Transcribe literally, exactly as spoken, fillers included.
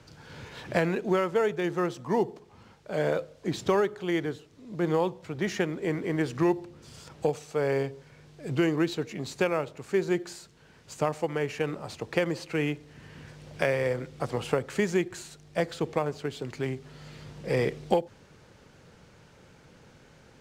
And we're a very diverse group. Uh, historically, there's been an old tradition in, in this group of uh, doing research in stellar astrophysics, star formation, astrochemistry, uh, atmospheric physics, exoplanets recently, uh, op